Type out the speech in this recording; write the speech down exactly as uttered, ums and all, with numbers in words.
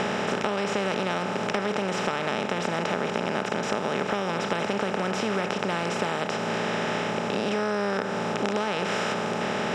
always say that, you know, everything is finite, there's an end to everything, and that's going to solve all your problems. But I think, like, once you recognize that your life